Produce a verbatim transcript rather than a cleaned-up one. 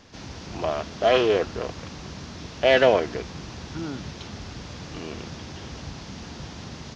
maka itu eroidu. Hmm.